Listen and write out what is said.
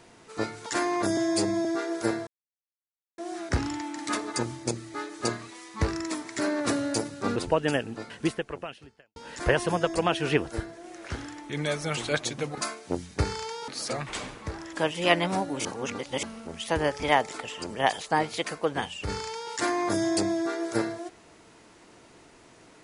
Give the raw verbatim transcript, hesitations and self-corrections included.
Gospodine, vi ste promašili temu. Pa ja sam onda promašio život. I ne znam šta će da bude sam. Kaže, ja ne mogu ušli. Šta da ti radi, kaže, snađi se kako znaš.